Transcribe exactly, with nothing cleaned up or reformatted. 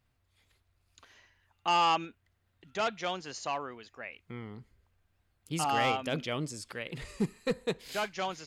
Um, Doug Jones's Saru was great. Mm. He's great. Um, Doug Jones is great. Doug Jones'